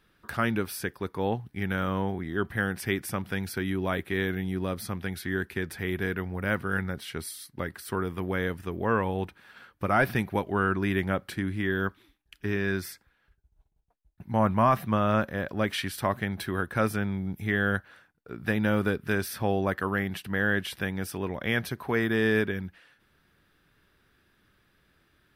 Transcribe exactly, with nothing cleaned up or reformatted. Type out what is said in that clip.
kind of cyclical. You know, your parents hate something, so you like it, and you love something, so your kids hate it, and whatever. And that's just like sort of the way of the world. But I think what we're leading up to here is Mon Mothma, like she's talking to her cousin here. They know that this whole like arranged marriage thing is a little antiquated, and